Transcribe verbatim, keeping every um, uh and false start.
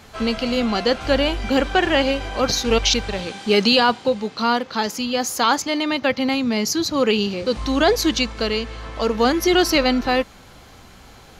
के लिए मदद करें, घर पर रहे और सुरक्षित रहे। यदि आपको बुखार, खांसी या सांस लेने में कठिनाई महसूस हो रही है तो तुरंत सूचित करें और वन ज़ीरो सेवन फाइव